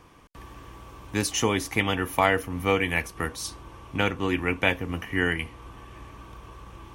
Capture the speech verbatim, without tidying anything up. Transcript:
This choice came under fire from voting experts, notably Rebecca Mercuri.